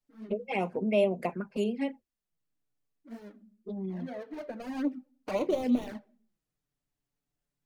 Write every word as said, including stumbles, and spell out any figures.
Ừm. Đứa nào cũng đeo một cặp mắt kiếng hết. Ừm, Ừm. mọi người thấy tụi nó tốt với em mà.